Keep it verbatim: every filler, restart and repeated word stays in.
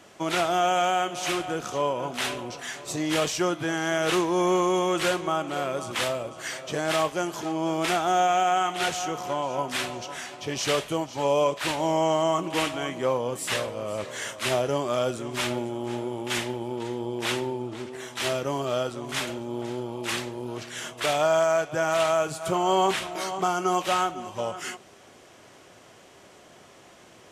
اونم شده خاموش، سیاه شده روز من از غم، چراغ خونم نشو خاموش، چشاتو وا کن گل یاسر، نرو از موش، نرو از موش. بعد از تو من و غمها